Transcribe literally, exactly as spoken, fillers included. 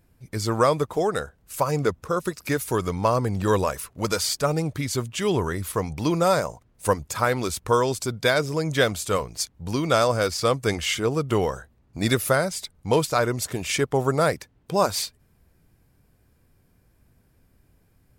is around the corner. Find the perfect gift for the mom in your life with a stunning piece of jewelry from Blue Nile. From timeless pearls to dazzling gemstones, Blue Nile has something she'll adore. Need it fast? Most items can ship overnight. Plus,